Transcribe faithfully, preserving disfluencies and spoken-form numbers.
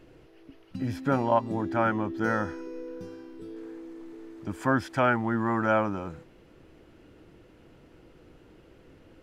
You spent a lot more time up there. The first time we rode out of the